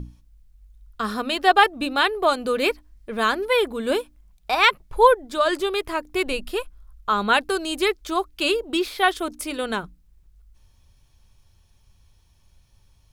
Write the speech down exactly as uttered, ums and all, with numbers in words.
আহমেদাবাদ বিমানবন্দরের রানওয়েগুলোয় এক ফুট জল জমে থাকতে দেখে আমার তো নিজের চোখকেই বিশ্বাস হচ্ছিল না!